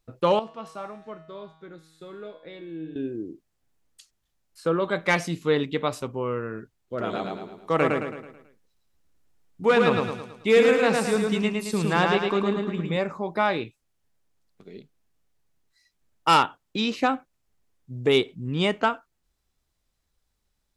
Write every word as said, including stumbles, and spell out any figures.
Todos pasaron por todos, pero solo el. Solo Kakashi fue el que pasó por, por Arama. Correcto. Bueno, ¿qué relación tiene Tsunade con el primer Hokage? Okay. A. Hija. B. Nieta.